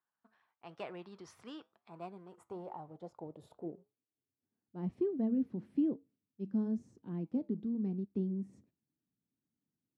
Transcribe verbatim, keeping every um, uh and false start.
and get ready to sleep, and then the next day I will just go to school. But I feel very fulfilled because I get to do many things